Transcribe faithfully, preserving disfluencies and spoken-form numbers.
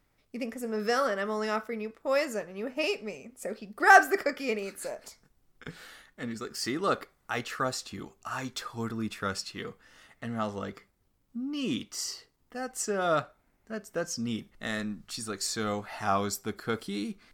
You think because I'm a villain, I'm only offering you poison and you hate me. So he grabs the cookie and eats it. And he's like, see, look, I trust you. I totally trust you. And Mal's like, neat. That's, uh, that's, that's neat. And she's like, so how's the cookie?